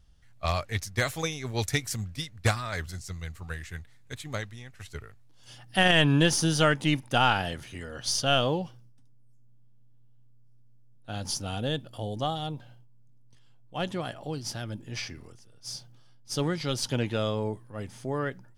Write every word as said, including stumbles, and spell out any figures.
Uh, it's definitely, it will take some deep dives in some information that you might be interested in. And this is our deep dive here. So, that's not it. Hold on. Why do I always have an issue with this? So we're just going to go right for it.